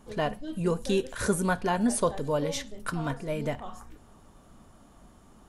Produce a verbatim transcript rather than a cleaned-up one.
yoki xizmatlarni sotib olish qimmatlaydi.